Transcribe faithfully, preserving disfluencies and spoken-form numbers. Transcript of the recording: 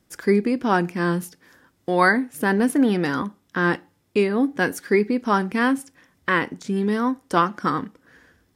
creepy podcast, or send us an email at ew, that's creepy podcast at gmail dot com.